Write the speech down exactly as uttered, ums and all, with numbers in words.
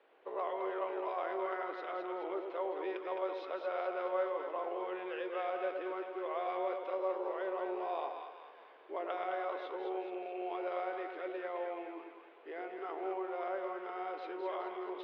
يضعوا إلى الله ويسألوه التوفيق والسداد ويفرغوا للعبادة والدعاء والتضرع إلى الله ولا يصوموا ذلك اليوم لأنه لا يناسب أن